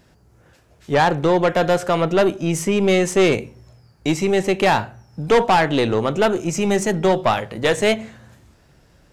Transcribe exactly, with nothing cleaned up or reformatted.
यार दो बटा दस का मतलब इसी में से इसी में से क्या दो पार्ट ले लो, मतलब इसी में से दो पार्ट। जैसे